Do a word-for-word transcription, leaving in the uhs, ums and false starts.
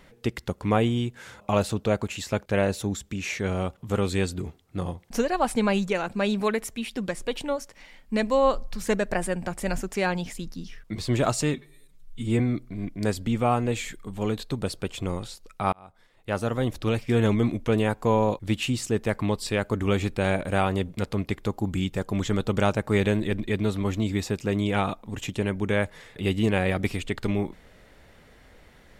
TikTok mají, ale jsou to jako čísla, které jsou spíš v rozjezdu. No. Co teda vlastně mají dělat? Mají volit spíš tu bezpečnost nebo tu sebeprezentaci na sociálních sítích? Myslím, že asi jim nezbývá, než volit tu bezpečnost, a já zároveň v tuhle chvíli neumím úplně jako vyčíslit, jak moc je jako důležité reálně na tom TikToku být. Jako můžeme to brát jako jeden, jedno z možných vysvětlení a určitě nebude jediné. Já bych ještě k tomu